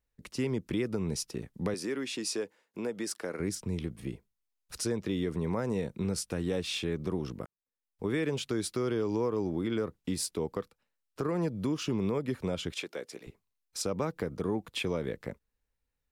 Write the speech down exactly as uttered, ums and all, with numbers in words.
к теме преданности, базирующейся на бескорыстной любви. В центре ее внимания настоящая дружба. Уверен, что история Лорел Уиллер и Стокарт тронет души многих наших читателей. Собака — друг человека.